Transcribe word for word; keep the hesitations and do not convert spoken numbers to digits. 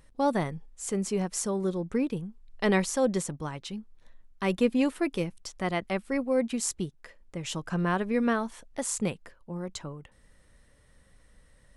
Well then, since you have so little breeding and are so disobliging, I give you for gift that at every word you speak there shall come out of your mouth a snake or a toad.